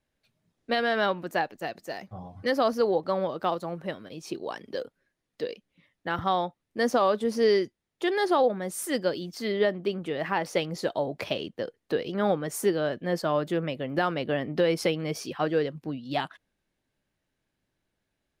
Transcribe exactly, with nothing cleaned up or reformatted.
没有没有没有，不在不在不在。哦，那时候是我跟我的高中朋友们一起玩的，对。然后那时候就是，就那时候我们四个一致认定，觉得他的声音是 OK 的，对，因为我们四个那时候就每个人知道每个人对声音的喜好就有点不一样。